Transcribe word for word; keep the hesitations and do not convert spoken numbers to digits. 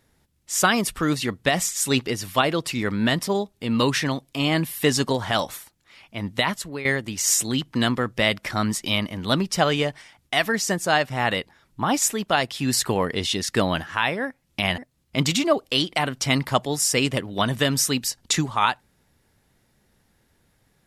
Science proves your best sleep is vital to your mental, emotional, and physical health. And that's where the Sleep Number bed comes in. And let me tell you, ever since I've had it, my sleep I Q score is just going higher and higher. And did you know eight out of ten couples say that one of them sleeps too hot?